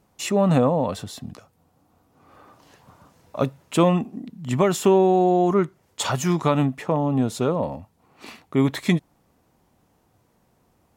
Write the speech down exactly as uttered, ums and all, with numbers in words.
시원해요. 하셨습니다. 아, 전 이발소를 자주 가는 편이었어요. 그리고 특히